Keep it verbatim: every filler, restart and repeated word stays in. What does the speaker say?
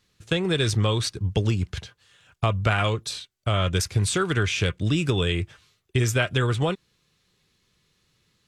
The thing that is most bleeped about uh, this conservatorship legally is that there was one